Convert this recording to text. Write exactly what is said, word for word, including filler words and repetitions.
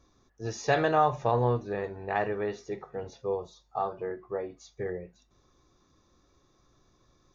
The Seminole followed the nativistic principles of their Great Spirit.